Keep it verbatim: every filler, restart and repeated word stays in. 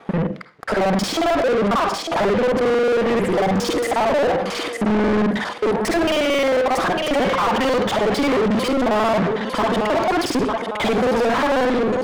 음, 그런 신호들과 얼굴들을 위한 식사로 음, 오트밀과 삼 일에 아주 저질 음식만 아주 조금씩 대부분 하는